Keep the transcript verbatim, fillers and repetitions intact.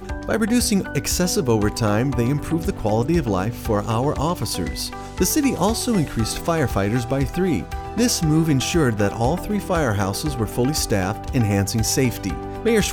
By reducing excessive overtime, they improved the quality of life for our officers. The city also increased firefighters by three. This move ensured that all three firehouses were fully staffed, enhancing safety. Mayor